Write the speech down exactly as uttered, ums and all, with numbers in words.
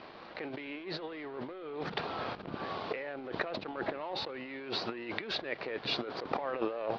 can be easily removed, and the customer can also use the gooseneck hitch that's a part of the